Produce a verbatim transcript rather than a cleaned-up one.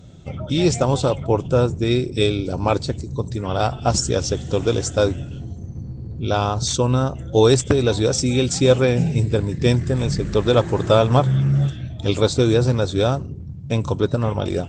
y estamos a puertas de eh, la marcha que continuará hacia el sector del estadio. La zona oeste de la ciudad sigue el cierre intermitente en el sector de la Portada al Mar. El resto de vías en la ciudad en completa normalidad.